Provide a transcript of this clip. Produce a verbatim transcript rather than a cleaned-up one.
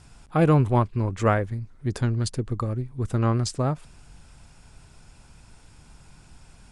"I don't want no driving," returned Mister Peggotty, with an honest laugh.